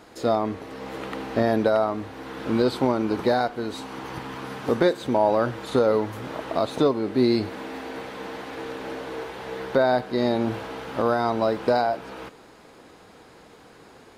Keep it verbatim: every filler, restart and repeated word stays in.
Um, and um, in this one the gap is a bit smaller, so I'll still be back in around like that.